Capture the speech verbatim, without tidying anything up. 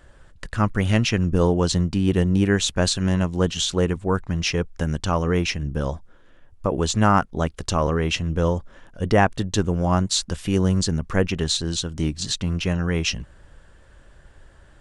The Comprehension Bill was indeed a neater specimen of legislative workmanship than the Toleration Bill, but was not, like the Toleration Bill, adapted to the wants, the feelings, and the prejudices of the existing generation.